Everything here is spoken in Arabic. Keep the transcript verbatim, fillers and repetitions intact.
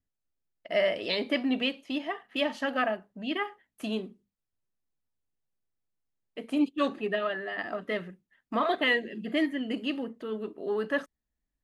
آه، يعني تبني بيت فيها فيها شجرة كبيرة، تين. التين شوكي ده ولا whatever. ماما كانت بتنزل تجيب وت- وتغسل.